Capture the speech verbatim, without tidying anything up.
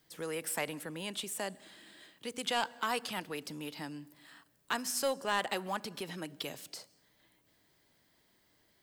It's really exciting for me. And she said, Ritija, I can't wait to meet him. I'm so glad. I want to give him a gift.